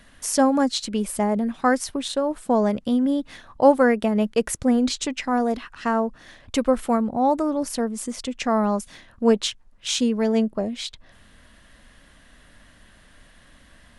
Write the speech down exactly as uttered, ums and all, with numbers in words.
So much to be said, and hearts were so full, and Amy over again explained to Charlotte how to perform all the little services to Charles, which she relinquished.